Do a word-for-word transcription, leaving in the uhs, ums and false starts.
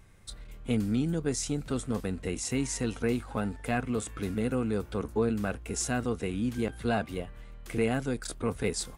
En mil novecientos noventa y seis el rey Juan Carlos primero le otorgó el marquesado de Iria Flavia, creado ex profeso.